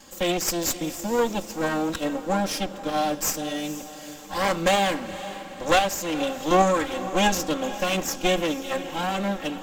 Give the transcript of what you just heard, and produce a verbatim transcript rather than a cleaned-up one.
faces before the throne and worshiped God, saying, Amen. Blessing and glory and wisdom and thanksgiving and honor and